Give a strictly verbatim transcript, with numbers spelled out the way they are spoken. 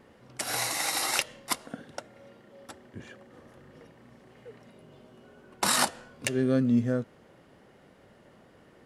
これがにひゃく